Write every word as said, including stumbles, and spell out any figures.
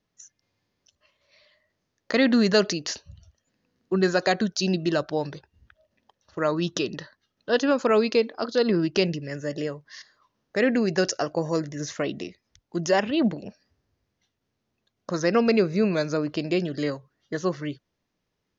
Can you do without it? Unaweza kaa tu chini bila pombe for a weekend. Not even for a weekend. Actually, weekend imeanza leo. Can you do without alcohol this Friday? Ujaribu. Because I know many of you mmeanza weekend yenyu leo. You're so free.